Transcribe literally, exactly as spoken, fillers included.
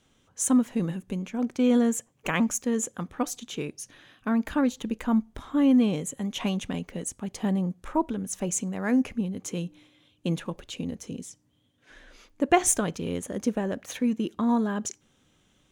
some of whom have been drug dealers, gangsters and prostitutes, are encouraged to become pioneers and change makers by turning problems facing their own community into opportunities. The best ideas are developed through the R Lab's